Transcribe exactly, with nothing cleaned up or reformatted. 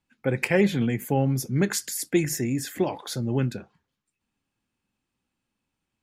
but occasionally forms mixed-species flocks in the winter.